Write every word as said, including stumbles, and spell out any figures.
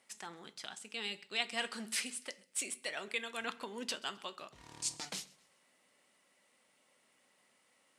gusta mucho, así que me voy a quedar con Twisted Sister, aunque no conozco mucho tampoco.